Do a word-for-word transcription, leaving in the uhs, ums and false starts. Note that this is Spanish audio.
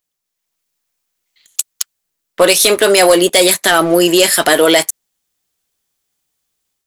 Por ejemplo, mi abuelita ya estaba muy vieja, paró la